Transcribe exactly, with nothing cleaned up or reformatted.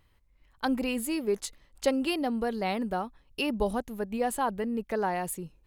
ਅੰਗਰੇਜ਼ੀ ਵਿਚ ਚੰਗੇ ਨੰਬਰ ਲੈਣ ਦਾ ਇਹ ਬਹੁਤ ਵਧੀਆ ਸਾਧਨ ਨਿਕਲ ਆਇਆ ਸੀ.